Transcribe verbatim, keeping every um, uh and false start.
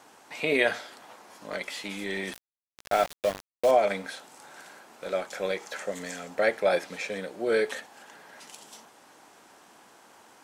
here I actually use cast iron filings that I collect from our brake lathe machine at work.